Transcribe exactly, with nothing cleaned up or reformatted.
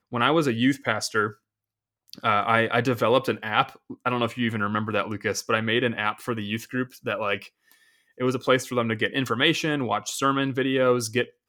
when I was a youth pastor, uh, I, I developed an app. I don't know if you even remember that, Lucas, but I made an app for the youth group that like, it was a place for them to get information, watch sermon videos, get